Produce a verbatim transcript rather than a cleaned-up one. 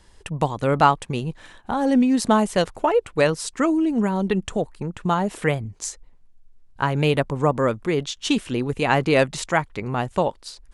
to bother about me. I'll amuse myself quite well strolling round and talking to my friends." I made up a rubber of bridge chiefly with the idea of distracting my thoughts.